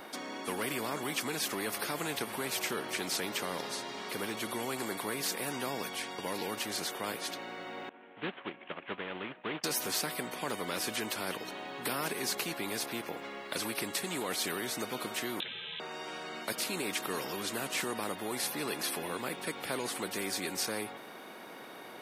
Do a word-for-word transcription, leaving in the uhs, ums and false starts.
The Radio Outreach Ministry of Covenant of Grace Church in Saint Charles, committed to growing in the grace and knowledge of our Lord Jesus Christ. This week, Doctor Van Leith brings us the second part of a message entitled, God is Keeping His People, as we continue our series in the book of Jude. A teenage girl who is not sure about a boy's feelings for her might pick petals from a daisy and say,